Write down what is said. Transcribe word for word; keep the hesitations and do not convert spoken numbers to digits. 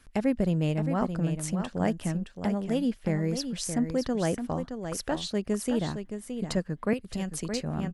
Everybody made him Everybody welcome made and seemed to like him, to like and the lady fairies, and the lady were, simply were simply delightful, especially Gazeta, who took a great fancy to him.